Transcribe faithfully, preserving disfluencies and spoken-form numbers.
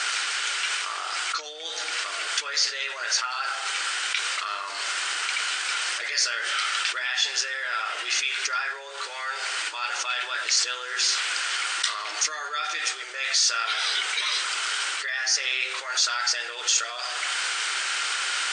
uh, cold um, twice a day when it's hot. Um, I guess our rations there, uh, we feed dry rolled corn, modified wet distillers. Um, for our roughage, we mix uh, grass hay, corn stalks, and oat straw.